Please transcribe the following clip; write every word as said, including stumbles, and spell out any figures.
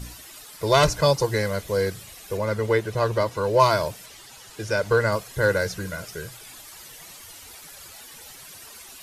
The last console game I played, the one I've been waiting to talk about for a while, is that Burnout Paradise Remaster.